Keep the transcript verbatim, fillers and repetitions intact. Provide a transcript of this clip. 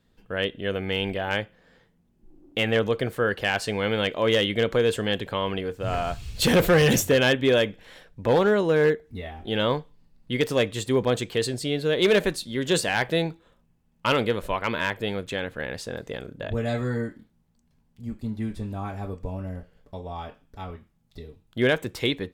right? You're the main guy. And they're looking for casting women like, oh, yeah, you're going to play this romantic comedy with uh, Jennifer Aniston. I'd be like, boner alert. Yeah. You know? You get to, like, just do a bunch of kissing scenes with her. Even if it's you're just acting, I don't give a fuck. I'm acting with Jennifer Aniston at the end of the day. Whatever you can do to not have a boner a lot, I would do. You would have to tape it